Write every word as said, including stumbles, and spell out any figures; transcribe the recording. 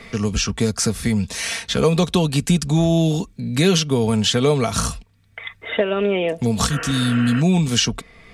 שלא בשוקי הכספים. שלום דוקטור גיתית גור גרשגורן, שלום לך. שלום יאיר. מומחית מימון ושוק...